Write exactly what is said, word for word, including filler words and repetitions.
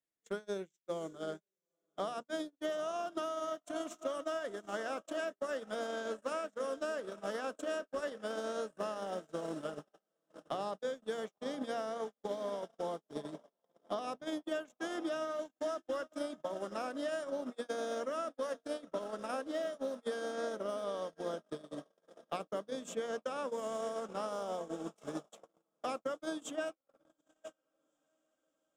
czyszczone, a będzie ono czyszczone, no ja ciepłejmy zażone, no ja ciepłejmy zażone, a będziesz ty miał kłopoty, a będziesz ty miał kłopoty, bo ona nie umie roboty, bo ona nie umie roboty, a to by się dało nauczyć, a to by się